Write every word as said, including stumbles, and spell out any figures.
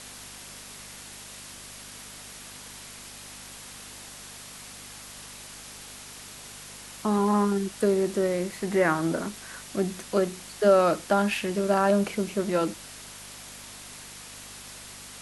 啊，对对对，是这样的。我我记得当时就大家用 Q Q 比较